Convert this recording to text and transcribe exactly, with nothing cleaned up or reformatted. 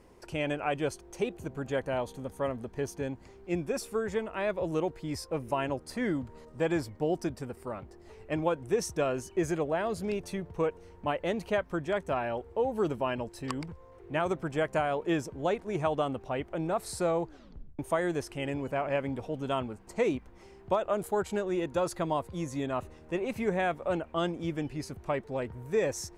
cannon, I just taped the projectiles to the front of the piston. In this version, I have a little piece of vinyl tube that is bolted to the front. And what this does is it allows me to put my end cap projectile over the vinyl tube. Now the projectile is lightly held on the pipe, enough so I can fire this cannon without having to hold it on with tape. But unfortunately, it does come off easy enough that if you have an uneven piece of pipe like this,